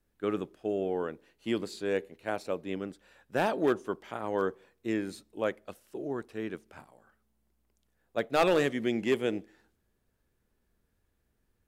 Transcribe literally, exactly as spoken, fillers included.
go to the poor and heal the sick and cast out demons. That word for power is like authoritative power. Like not only have you been given